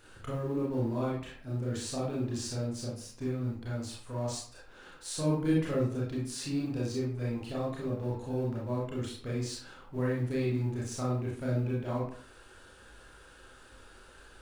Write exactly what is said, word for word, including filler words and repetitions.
terminable light and their sudden descents at still intense frost, so bitter that it seemed as if the incalculable cold of outer space were invading this undefended out